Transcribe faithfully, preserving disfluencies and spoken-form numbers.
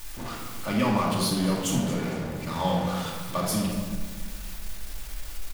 啊，要么就是要住的人，然后把自己